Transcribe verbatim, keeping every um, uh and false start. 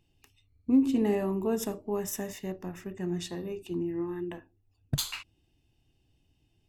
Nchi inayoongoza kuwa safi hapa Afrika Mashariki ni Rwanda.